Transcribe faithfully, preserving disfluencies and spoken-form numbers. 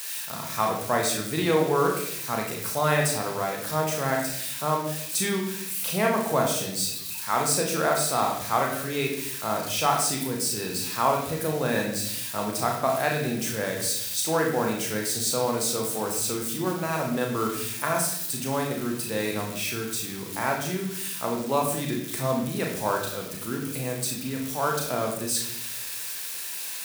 uh, how to price your video work, how to get clients, how to write a contract, um, to camera questions, how to set your f-stop, how to create uh, shot sequences, how to pick a lens. Uh, we talk about editing tricks, storyboarding tricks, and so on and so forth. So if you are not a member, ask to join the group today, and I'll be sure to add you. I would love for you to come be a part of the group and to be a part of this